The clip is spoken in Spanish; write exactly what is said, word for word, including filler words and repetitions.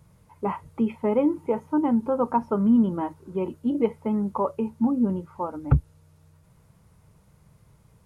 Las diferencias son en todo caso mínimas y el I besenco es muy uniforme.